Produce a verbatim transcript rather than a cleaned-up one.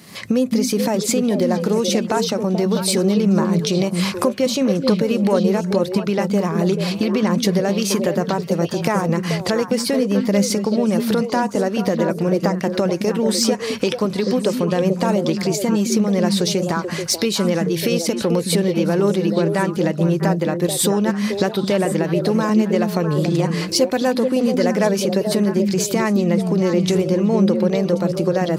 Mentre si fa il segno della croce, bacia con devozione l'immagine, compiacimento per i buoni rapporti bilaterali, il bilancio della visita da parte vaticana. Tra le questioni di interesse comune affrontate, la vita della comunità cattolica in Russia e il contributo fondamentale del cristianesimo nella società, specie nella difesa e promozione dei valori riguardanti la dignità della persona, la tutela della vita umana e della famiglia. Si è parlato quindi della grave situazione dei cristiani in alcune regioni del mondo, ponendo particolare